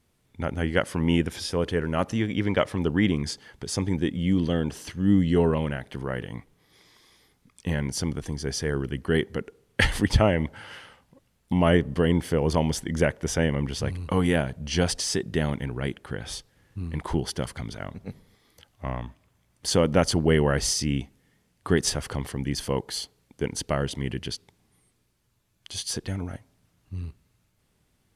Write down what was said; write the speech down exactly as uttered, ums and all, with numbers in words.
not how you got from me, the facilitator, not that you even got from the readings, but something that you learned through your own act of writing. And some of the things I say are really great, but every time my brain fill is almost exact the same. I'm just like, mm-hmm. oh yeah, just sit down and write, Chris, mm-hmm. and cool stuff comes out. um, so that's a way where I see great stuff come from these folks that inspires me to just, just sit down and write. Mm.